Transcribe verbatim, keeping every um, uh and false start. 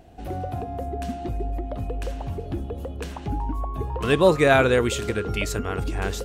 When they both get out of there, we should get a decent amount of cash.